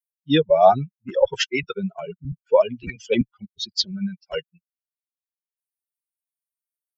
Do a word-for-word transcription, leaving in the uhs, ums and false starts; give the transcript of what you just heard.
Hier waren, wie auch auf späteren Alben, vor allen Dingen Fremdkompositionen enthalten.